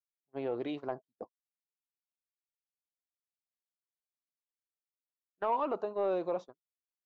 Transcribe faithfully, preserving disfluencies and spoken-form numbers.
medio gris, blanquito. No, lo tengo de decoración.